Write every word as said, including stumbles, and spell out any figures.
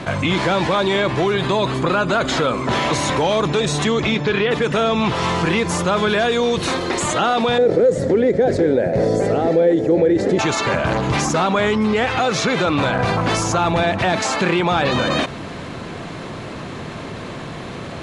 И компания Bulldog Production с гордостью и трепетом представляют самое развлекательное, самое юмористическое, самое неожиданное, самое экстремальное.